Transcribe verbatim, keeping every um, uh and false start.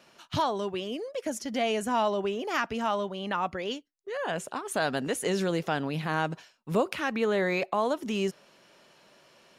Halloween, because today is Halloween. Happy Halloween, Aubrey. Yes, awesome. And this is really fun. We have vocabulary, all of these